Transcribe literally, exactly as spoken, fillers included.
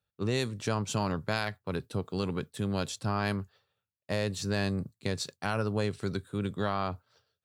Liv jumps on her back, but it took a little bit too much time. Edge then gets out of the way for the coup de grace.